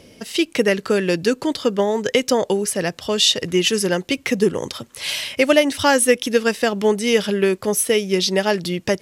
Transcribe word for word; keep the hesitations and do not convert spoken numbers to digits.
Le trafic d'alcool de contrebande est en hausse à l'approche des Jeux Olympiques de Londres. Et voilà une phrase qui devrait faire bondir le Conseil général du